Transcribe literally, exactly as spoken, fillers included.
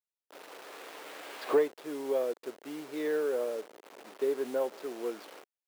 It's great to uh, to be here. Uh, David Meltzer was